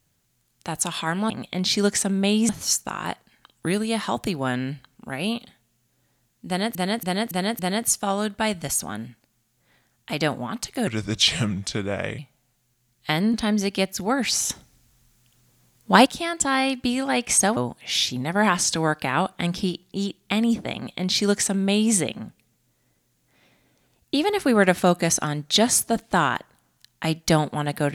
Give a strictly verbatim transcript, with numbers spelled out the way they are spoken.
That's a harmless thing. And she looks amazing. Thought, really a healthy one, right? Then it, then it, then it, then it, then it's followed by this one. I don't want to go to the gym today. And sometimes it gets worse. Why can't I be like so? She never has to work out and can eat anything, and she looks amazing. Even if we were to focus on just the thought, I don't want to go to